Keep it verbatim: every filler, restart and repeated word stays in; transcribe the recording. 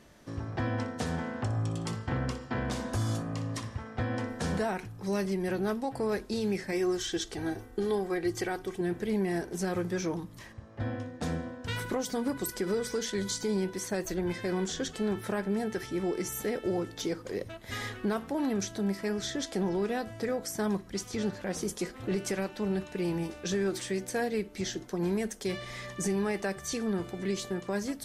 Дар Владимира Набокова и Михаила Шишкина. Новая литературная премия за рубежом. В прошлом выпуске вы услышали чтение писателя Михаилом Шишкиным фрагментов его эссе о Чехове. Напомним, что Михаил Шишкин – лауреат трех самых престижных российских литературных премий. Живет в Швейцарии, пишет по-немецки, занимает активную публичную позицию